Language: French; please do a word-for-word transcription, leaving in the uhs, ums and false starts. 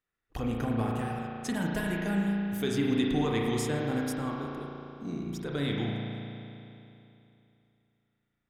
Premier compte bancaire. Tu sais, dans le temps à l'école, vous faisiez vos dépôts avec vos scènes dans la petite enveloppe. Hum, c'était bien beau.